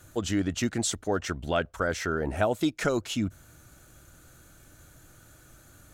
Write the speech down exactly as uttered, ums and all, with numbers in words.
told you that you can support your blood pressure and healthy CoQ